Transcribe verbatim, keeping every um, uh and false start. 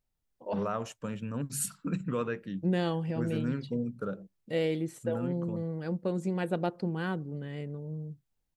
Lá os pães não são igual daqui. Não, Você não realmente. encontra, É, eles não encontra. são. É um pãozinho mais abatumado, né? Não.